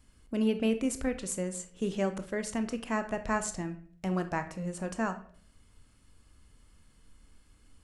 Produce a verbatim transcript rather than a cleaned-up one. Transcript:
When he had made these purchases, he hailed the first empty cab that passed him and went back to his hotel.